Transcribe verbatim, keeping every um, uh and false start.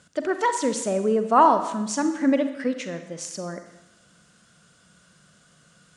The professors say we evolved from some primitive creature of this sort.